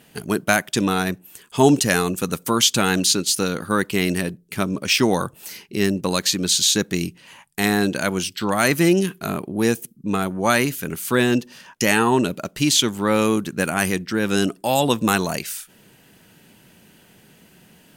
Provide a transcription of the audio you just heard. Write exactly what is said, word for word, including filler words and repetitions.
I went back to my hometown for the first time since the hurricane had come ashore in Biloxi, Mississippi. And I was driving uh, with my wife and a friend down a, a piece of road that I had driven all of my life.